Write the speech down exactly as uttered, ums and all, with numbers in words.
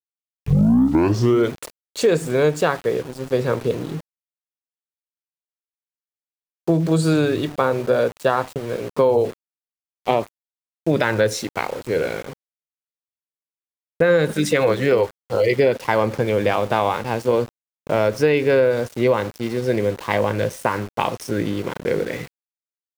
不是，确实那价格也不是非常便宜，不不是一般的家庭能够啊负担得起吧？我觉得。但之前我就有和一个台湾朋友聊到啊，他说，呃，这个洗碗机就是你们台湾的三宝之一嘛，对不对？